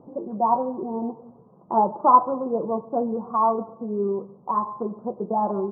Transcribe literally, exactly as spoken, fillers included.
Put your battery in uh, properly. It will show you how to actually put the battery